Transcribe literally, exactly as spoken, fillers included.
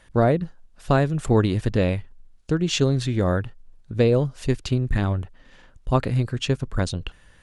Ride, five and forty if a day, thirty shillings a yard. Veil, fifteen pound. Pocket handkerchief a present.